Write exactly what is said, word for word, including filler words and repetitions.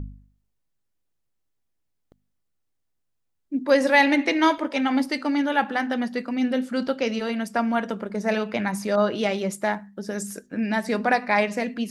Pues realmente no, porque no me estoy comiendo la planta, me estoy comiendo el fruto que dio y no está muerto porque es algo que nació y ahí está. O sea, es- nació para caerse al piso.